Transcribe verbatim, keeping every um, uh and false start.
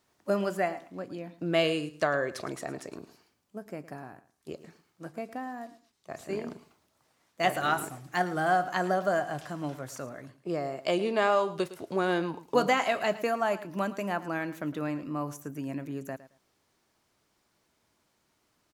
When was that? What year? May third, twenty seventeen. Look at God. Yeah. Look at God. That's it. That's awesome. I love I love a, a come over story. Yeah, and you know, before, when well, that I feel like one thing I've learned from doing most of the interviews I've